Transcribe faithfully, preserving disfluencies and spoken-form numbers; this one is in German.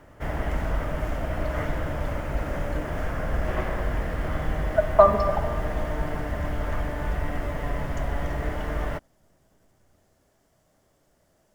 Kommt.